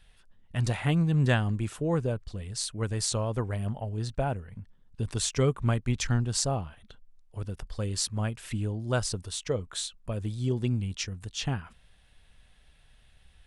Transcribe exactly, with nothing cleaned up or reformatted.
and to hang them down before that place where they saw the ram always battering, that the stroke might be turned aside, or that the place might feel less of the strokes by the yielding nature of the chaff.